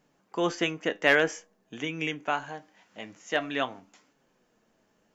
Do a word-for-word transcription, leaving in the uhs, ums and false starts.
Koh Seng Kiat Terence Lim Lim Peng Han and Sam Leong